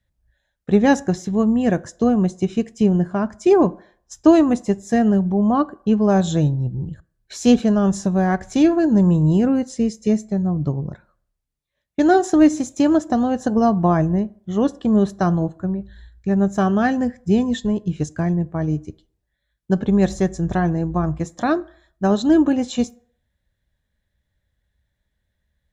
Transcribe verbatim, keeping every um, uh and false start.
Привязка всего мира к стоимости фиктивных активов, стоимости ценных бумаг и вложений в них. Все финансовые активы номинируются, естественно, в долларах. Финансовая система становится глобальной, жесткими установками для национальных, денежной и фискальной политики. Например, все центральные банки стран должны были